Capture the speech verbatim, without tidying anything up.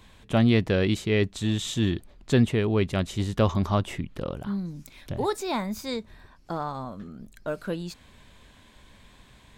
专业的一些知识、正确的卫教，其实都很好取得啦。嗯，不过既然是呃儿科医